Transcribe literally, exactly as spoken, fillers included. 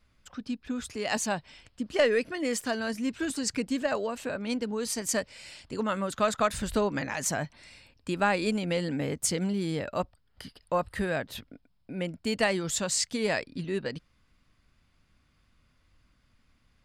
Skulle de pludselig, altså, de bliver jo ikke minister, eller lige pludselig skal de være ordfører og mene det modsatte. Så det kunne man måske også godt forstå, men altså, det var indimellem temmelig op, opkørt. Men det, der jo så sker i løbet af de